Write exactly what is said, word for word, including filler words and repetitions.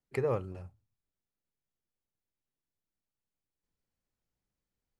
كده ولا؟